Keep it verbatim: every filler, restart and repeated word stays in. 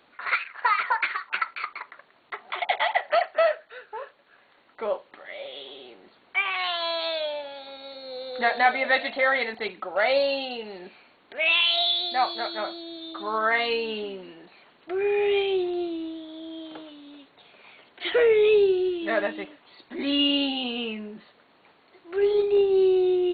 Go brains. Now, now be a vegetarian and say grains. Brains. No, no, no. Grains. Brains. Brains. No, that's it. Spleens. Spleens.